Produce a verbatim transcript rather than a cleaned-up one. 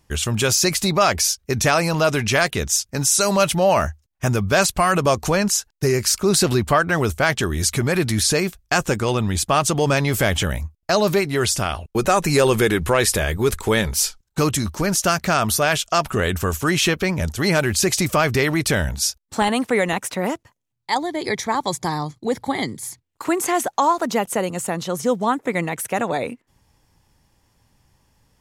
from just sixty bucks, Italian leather jackets, and so much more. And the best part about Quince, they exclusively partner with factories committed to safe, ethical, and responsible manufacturing. Elevate your style without the elevated price tag with Quince. Go to quince.com slash upgrade for free shipping and three sixty-five day returns. Planning for your next trip? Elevate your travel style with Quince. Quince has all the jet-setting essentials you'll want for your next getaway.